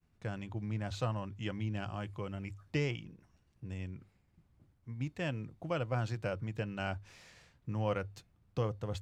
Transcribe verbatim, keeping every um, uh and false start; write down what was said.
niin kuin minä sanon ja minä aikoinani tein, niin miten, kuvaile vähän sitä, että miten nämä nuoret toivottavasti